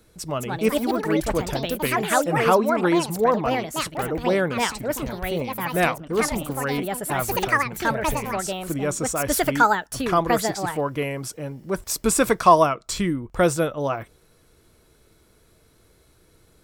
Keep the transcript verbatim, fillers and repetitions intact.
It's money. money. If, if you agree to attend debates and how, how you raise more money to spread awareness to the campaign. Now, there was some great advertisement campaigns for the S S I specific call out to Commodore sixty-four games, and with specific call out to President-elect